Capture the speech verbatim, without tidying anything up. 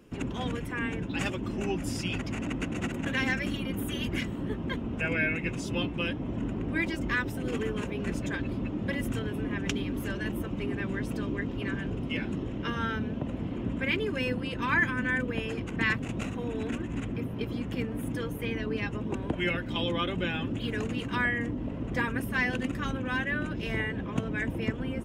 all the time. I have a cooled seat. And I have a heated seat. That way I don't get the swamp butt. We're just absolutely loving this truck. But it still doesn't have a name, so that's something that we're still working on. Yeah. Um, but anyway, we are on our way back home. If, if you can still say that we have a home. We are Colorado bound. You know, we are domiciled in Colorado, and all of our family is